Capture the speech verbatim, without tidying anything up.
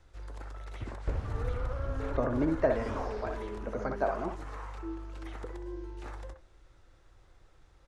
Tormenta de arena. Vale, lo que faltaba, ¿no?